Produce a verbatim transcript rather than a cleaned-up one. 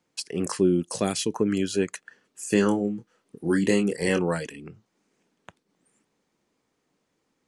include classical music, film, reading, and writing.